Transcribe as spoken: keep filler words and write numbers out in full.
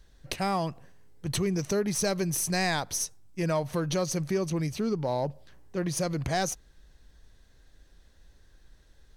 count between the thirty-seven snaps, you know, for Justin Fields when he threw the ball, thirty-seven passes.